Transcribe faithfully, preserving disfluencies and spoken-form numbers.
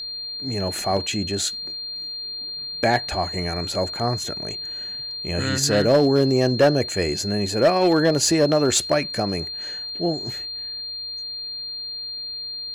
you know, Fauci just back-talking on himself constantly. You know, mm-hmm. he said, oh, we're in the endemic phase. And then he said, oh, we're going to see another spike coming. Well,